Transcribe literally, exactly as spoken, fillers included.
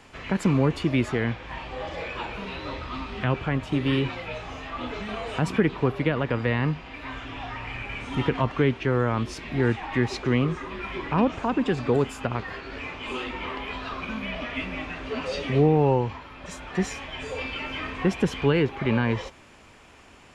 Got some more T Vs here. Alpine T V. That's pretty cool. If you got like a van, you could upgrade your um your your screen. I would probably just go with stock. Whoa, this this this display is pretty nice.